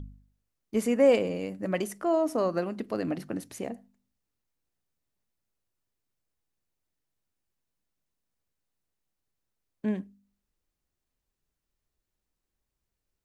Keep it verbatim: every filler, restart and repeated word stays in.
¿Y así de, de mariscos o de algún tipo de marisco en especial? Mm.